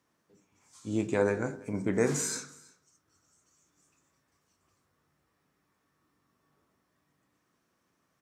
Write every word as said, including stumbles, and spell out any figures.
ये क्या रहेगा, इम्पीडेंस